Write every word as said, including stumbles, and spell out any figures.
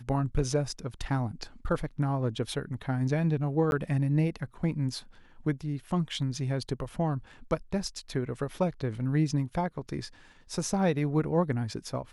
born possessed of talent, perfect knowledge of certain kinds, and, in a word, an innate acquaintance with the functions he has to perform, but destitute of reflective and reasoning faculties, society would organize itself.